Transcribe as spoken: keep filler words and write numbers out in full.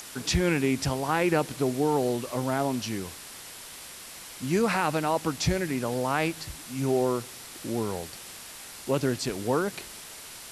opportunity to light up the world around you. You have an opportunity to light your world, whether it's at work,